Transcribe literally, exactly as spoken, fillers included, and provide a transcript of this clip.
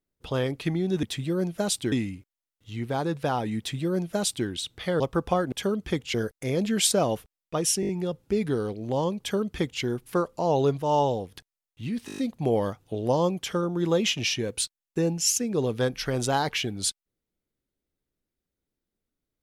plan community to your investors. You've added value to your investors, developer partner, term picture, and yourself by seeing a bigger long-term picture for all involved. You think more long-term relationships than single event transactions.